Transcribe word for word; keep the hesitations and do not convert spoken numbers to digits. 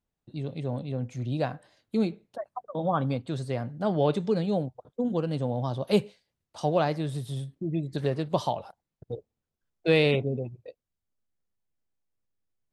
一种一种一种距离感。因为在他们的文化里面就是这样，那我就不能用中国的那种文化说，哎，跑过来就是就是就就对不对？这不好了。对对对对对。